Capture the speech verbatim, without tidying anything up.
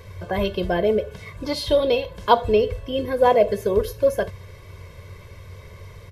पता है के बारे में, जिस शो ने अपने तीन हज़ार एपिसोड्स तो